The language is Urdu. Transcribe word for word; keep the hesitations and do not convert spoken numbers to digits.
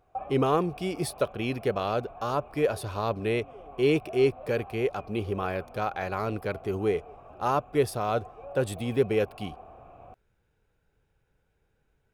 امام کی اس تقریر کے بعد آپ کے اصحاب نے ایک ایک کر کے اپنی حمایت کا اعلان کرتے ہوئے آپ کے ساتھ تجدیدِ بیعت کی۔